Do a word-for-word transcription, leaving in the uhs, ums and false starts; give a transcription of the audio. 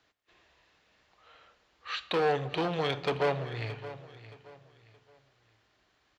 Что он думает обо мне?